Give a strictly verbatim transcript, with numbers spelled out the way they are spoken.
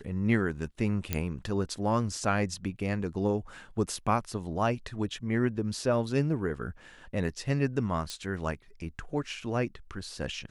and nearer the thing came, till its long sides began to glow with spots of light which mirrored themselves in the river, and attended the monster like a torchlight procession.